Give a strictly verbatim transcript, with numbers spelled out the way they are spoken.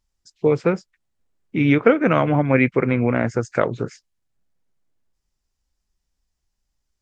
cosas. Y yo creo que no vamos a morir por ninguna de esas causas.